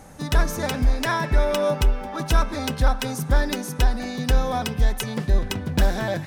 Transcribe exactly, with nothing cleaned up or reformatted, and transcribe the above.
You don't say me nado. We chopping, chopping, spending, spending. You know I'm getting dough. Uh-huh.